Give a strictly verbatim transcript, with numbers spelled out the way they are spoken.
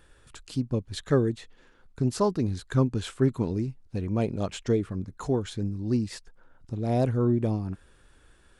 To keep up his courage, consulting his compass frequently, that he might not stray from the course in the least, the lad hurried on.